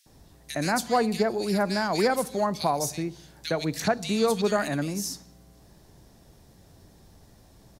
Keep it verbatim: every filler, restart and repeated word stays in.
And that's why you get what we have now. We have a foreign policy that we cut deals with our enemies.